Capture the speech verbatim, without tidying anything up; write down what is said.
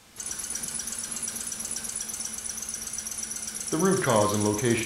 The root cause and location